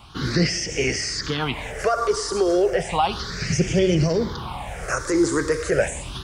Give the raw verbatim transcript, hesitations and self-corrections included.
This is scary. But it's small, it's light. It's a planing hole. That thing's ridiculous.